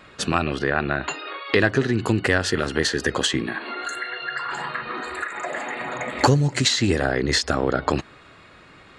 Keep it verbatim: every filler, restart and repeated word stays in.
las manos de Ana en aquel rincón que hace las veces de cocina. ¿Cómo quisiera en esta hora